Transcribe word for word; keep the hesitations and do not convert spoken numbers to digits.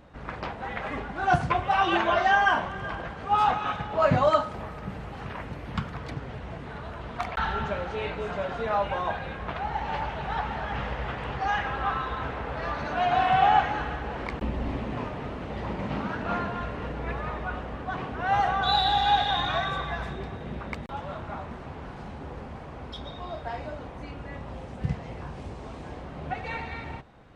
那什么暴雨来呀？哇有啊！滚抢先，滚抢先，好不好？